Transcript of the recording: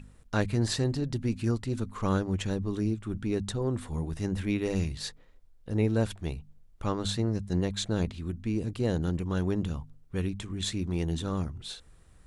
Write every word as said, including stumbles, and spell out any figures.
I consented to be guilty of a crime which I believed would be atoned for within three days, and he left me, promising that the next night he would be again under my window, ready to receive me in his arms.